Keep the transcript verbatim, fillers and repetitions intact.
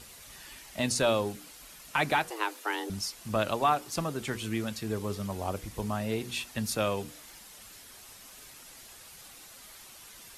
And so I got to have friends, but a lot, some of the churches we went to, there wasn't a lot of people my age. And so